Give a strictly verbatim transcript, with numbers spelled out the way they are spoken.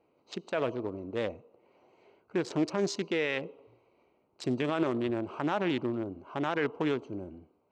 십자가 죽음인데, 그래서 성찬식의 진정한 의미는 하나를 이루는, 하나를 보여주는